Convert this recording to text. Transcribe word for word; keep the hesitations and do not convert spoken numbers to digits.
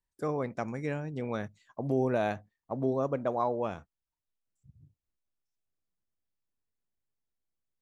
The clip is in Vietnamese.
có quan tâm mấy cái đó, nhưng mà ông buôn là ông buôn ở bên Đông Âu à.